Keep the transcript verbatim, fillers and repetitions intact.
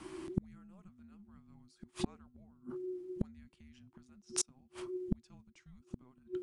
We are not of the number of those who flatter war. When the occasion presents itself, we tell the truth about it.